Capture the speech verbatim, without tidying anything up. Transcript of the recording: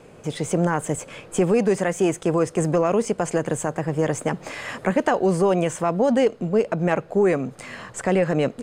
две тысячи семнадцать. Ці выйдуць расійскія войскі з Беларусі пасля трыццатага верасня. Пра гэта ў зоне свабоды мы абмяркуем з калегамі.